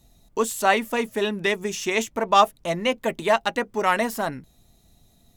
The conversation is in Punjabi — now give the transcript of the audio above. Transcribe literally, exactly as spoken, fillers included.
ਉਸ ਸਾਇ ਫਾਈ ਫ਼ਿਲਮ ਦੇ ਵਿਸ਼ੇਸ਼ ਪ੍ਰਭਾਵ ਇੰਨੇ ਘਟੀਆ ਅਤੇ ਪੁਰਾਣੇ ਸਨ